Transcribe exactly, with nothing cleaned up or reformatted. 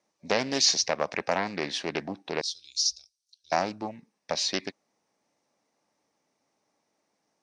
Dennis stava preparando il suo debutto da solista, l'album Pacific